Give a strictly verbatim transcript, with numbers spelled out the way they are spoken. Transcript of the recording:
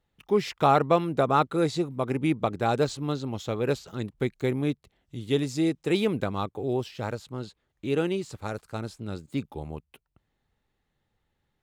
کُش کار bomb دھماکہٕ ٲسِکھ مغربی بغدادس منٛز مصورس أنٛدۍ پٔکۍ کٔرمٕتۍ، ییٚلہِ زِ ترٛیٚیِم دھماکہٕ اوس شہرس منٛز ایرانی سفارت خانس نزدیٖک گوٚومُت۔